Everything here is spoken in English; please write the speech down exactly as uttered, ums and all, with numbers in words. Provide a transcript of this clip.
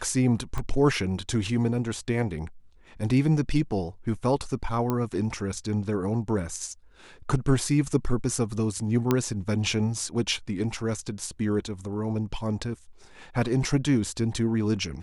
seemed proportioned to human understanding, and even the people who felt the power of interest in their own breasts could perceive the purpose of those numerous inventions which the interested spirit of the Roman pontiff had introduced into religion.